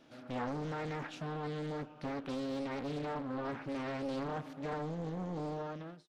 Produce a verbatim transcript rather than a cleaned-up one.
يوم نحشر المتقين إلى الرحمن وفدا